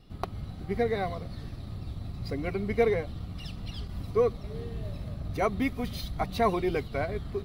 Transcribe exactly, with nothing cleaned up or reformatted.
बिखर गया, हमारा संगठन बिखर गया। तो जब भी कुछ अच्छा होने लगता है तो